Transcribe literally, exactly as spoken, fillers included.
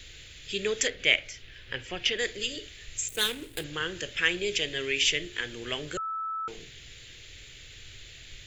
He noted that, unfortunately, some among the pioneer generation are no longer around.